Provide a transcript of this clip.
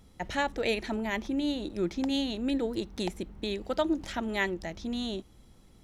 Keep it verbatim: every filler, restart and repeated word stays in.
แต่ภาพตัวเองทำงานที่นี่อยู่ที่นี่ไม่รู้อีกกี่สิบปีก็ต้องทำงานแต่ที่นี่